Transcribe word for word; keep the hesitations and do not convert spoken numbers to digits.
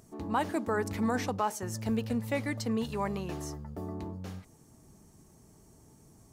Microbird's commercial buses can be configured to meet your needs.